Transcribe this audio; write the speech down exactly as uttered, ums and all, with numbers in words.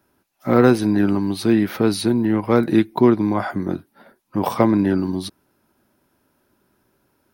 Arraz n yilemẓi ifazen yuɣal i Kurd Muḥemmed n uxxam n yilemẓi.